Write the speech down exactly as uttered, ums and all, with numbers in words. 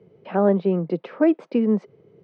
challenging Detroit students